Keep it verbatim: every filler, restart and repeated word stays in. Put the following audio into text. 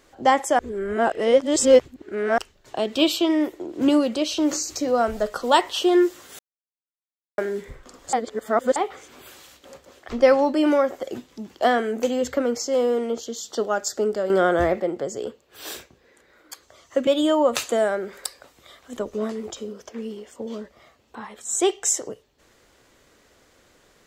that's a uh, this is uh, addition, new additions to um the collection. Um, there will be more th um videos coming soon. It's just a lot's been going on, and I've been busy. A video of the um, of the one, two, three, four, five, six. Wait.